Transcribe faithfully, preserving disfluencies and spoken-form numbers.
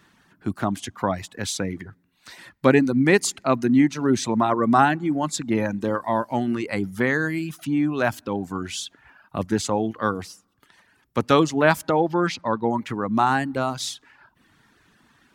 who comes to Christ as Savior. But in the midst of the New Jerusalem, I remind you once again, there are only a very few leftovers of this old earth. But those leftovers are going to remind us